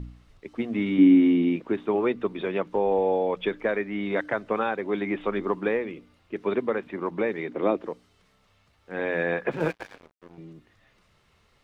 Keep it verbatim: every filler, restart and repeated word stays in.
e quindi in questo momento bisogna un po' cercare di accantonare quelli che sono i problemi, che potrebbero essere i problemi, che tra l'altro eh,